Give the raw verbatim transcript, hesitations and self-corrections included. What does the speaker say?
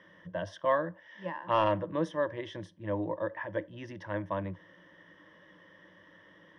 the best scar. Yeah. Um, but most of our patients, you know, are, have an easy time finding